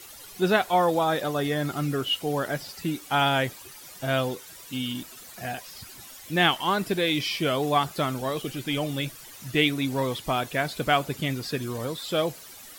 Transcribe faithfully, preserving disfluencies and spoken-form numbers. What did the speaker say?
It is at R Y L A N underscore S T I L E S. Now, on today's show, Locked On Royals, which is the only daily Royals podcast about the Kansas City Royals. So,